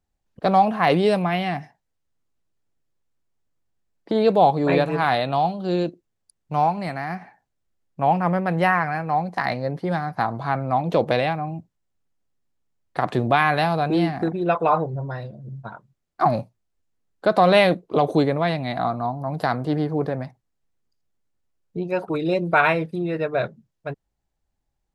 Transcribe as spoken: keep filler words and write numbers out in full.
ก็น้องถ่ายพี่ทำไมอ่ะพี่ก็บอกอยู่ไม่คืออย่าถ่ายน้องคือน้องเนี่ยนะน้องทำให้มันยากนะน้องจ่ายเงินพี่มาสามพันน้องจบไปแล้วน้องกลับถึงบ้านแล้วตอนคือเนี้ยคือพี่ล็อกล้อผมทำไมผมถามเอ้าก็ตอนแรกเราคุยกันว่ายังไงเอาน้องน้องจำที่พี่พูดได้ไหมพี่ก็คุยเล่นไปพี่ก็จะแบบ